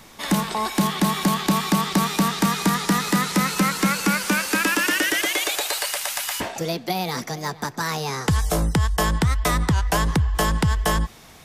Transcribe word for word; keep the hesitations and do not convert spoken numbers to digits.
Tú le pegas con la papaya.